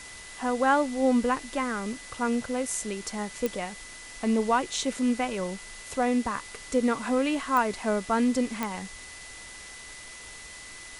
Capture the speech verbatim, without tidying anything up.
Her well-worn black gown clung closely to her figure, and the white chiffon veil, thrown back, did not wholly hide her abundant hair.